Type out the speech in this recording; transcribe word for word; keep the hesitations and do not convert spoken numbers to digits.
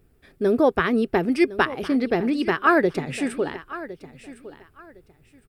能够把你百分之百甚至百分之一百二的展示出来。